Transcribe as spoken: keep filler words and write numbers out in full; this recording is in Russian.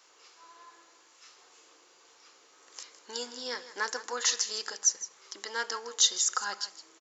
не не надо больше двигаться тебе надо лучше искать